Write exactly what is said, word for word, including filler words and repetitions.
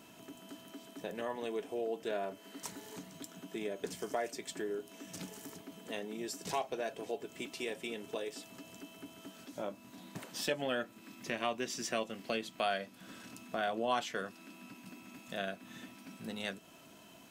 that normally would hold uh, the uh, Bits for Bytes extruder, and you use the top of that to hold the P T F E in place. Uh, similar to how this is held in place by by a washer. Uh, and then you have